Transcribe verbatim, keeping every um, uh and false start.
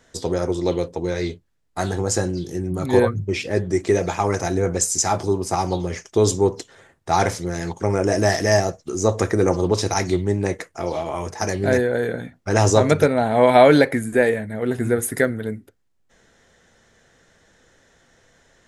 طبيعي، الرز الابيض طبيعي. عندك مثلا المكرونه جامد. مش قد كده، بحاول اتعلمها بس ساعات بتظبط ساعات ما مش بتظبط. انت عارف المكرونه لا لا لا ظابطه كده، لو ما ظبطتش هتعجن منك او او او تحرق منك. ايوه ايوه ايوه. فلها عامة ظبط. انا هو- هقول لك ازاي، يعني هقول لك ازاي، بس كمل انت.